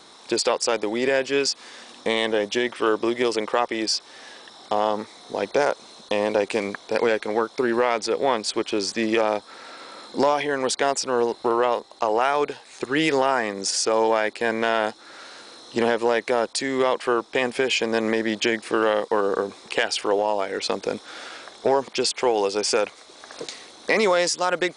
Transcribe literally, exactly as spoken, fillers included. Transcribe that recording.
just outside the weed edges, and I jig for bluegills and crappies um, like that. And I can, that way I can work three rods at once, which is the uh, law here in Wisconsin. We're, we're allowed three lines, so I can uh, you know, have like uh, two out for panfish and then maybe jig for uh, or, or cast for a walleye or something, or just troll, as I said. Anyways, a lot of big